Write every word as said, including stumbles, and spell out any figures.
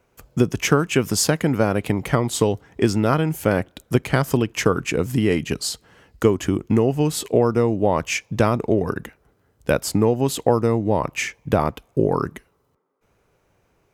that the Church of the Second Vatican Council is not in fact the Catholic Church of the ages. Go to novus ordo watch dot org. That's novus ordo watch dot org.